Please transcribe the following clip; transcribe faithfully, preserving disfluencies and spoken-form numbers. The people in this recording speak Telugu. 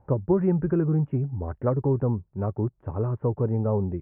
కప్బోర్డ్ ఎంపికల గురించి మాట్లాడుకోవటం నాకు చాలా అసౌకర్యంగా ఉంది.